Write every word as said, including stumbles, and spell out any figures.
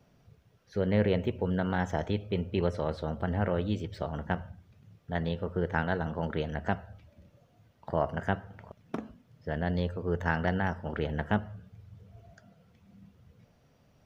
ส่วนในเหรียญที่ผมนำมาสาธิตเป็นปีพ.ศ. สองพันห้าร้อยยี่สิบสองนะครับด้านนี้ก็คือทางด้านหลังของเหรียญนะครับขอบนะครับส่วนด้านนี้ก็คือทางด้านหน้าของเหรียญนะครับ